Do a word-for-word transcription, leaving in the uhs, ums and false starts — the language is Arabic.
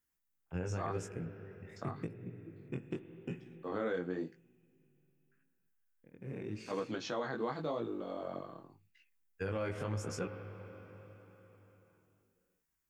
هتسمع كده صح. سكن. صح. القاهرة يا بيه. طب ايش؟ هتمشيها واحد واحدة ولا؟ ايه رأيك خمس أسئلة؟